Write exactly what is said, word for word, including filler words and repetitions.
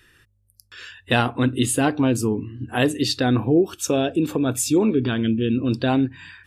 Ja, und ich sag mal so, als ich dann hoch zur Information gegangen bin und dann